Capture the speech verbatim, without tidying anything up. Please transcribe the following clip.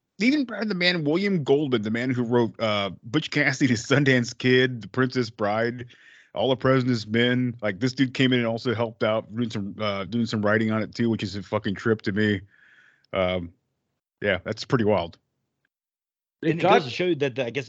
even the man William Goldman, the man who wrote uh, Butch Cassidy, The Sundance Kid, The Princess Bride, All the President's Men. Like, this dude came in and also helped out doing some uh, doing some writing on it too, which is a fucking trip to me. Um, yeah, that's pretty wild. And it goes to show that the, I guess